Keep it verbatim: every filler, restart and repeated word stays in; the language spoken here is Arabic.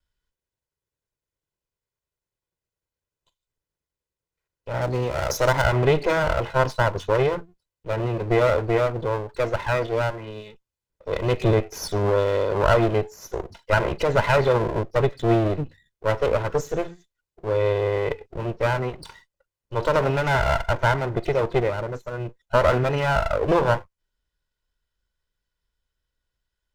يعني صراحة أمريكا الحوار صعب شوية، لأن بيا- بياخدوا كذا حاجة يعني، نيكليكس وآيلتس، يعني كذا حاجة والطريق طويل، وهتصرف و... وانت يعني مطالب ان انا اتعامل بكده وكده. يعني مثلا حوار المانيا لغة،